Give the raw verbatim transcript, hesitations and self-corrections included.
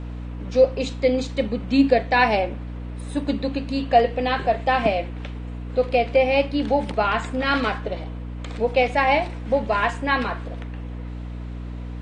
जो इष्टनिष्ठ बुद्धि करता है, सुख दुख की कल्पना करता है, तो कहते हैं कि वो वासना मात्र है। वो कैसा है? वो वासना मात्र।